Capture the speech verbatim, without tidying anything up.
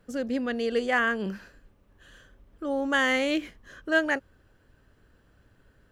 สื่อพิมพ์วันนี้หรือยังรู้ไหมเรื่องนั้น